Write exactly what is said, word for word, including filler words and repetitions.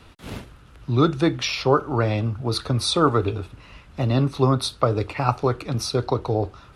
Ludwig's short reign was conservative and influenced by the Catholic encyclical